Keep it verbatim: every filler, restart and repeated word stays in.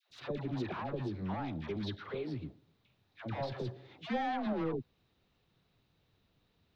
said that he was out of his mind. It was crazy. And Paul says, yeah,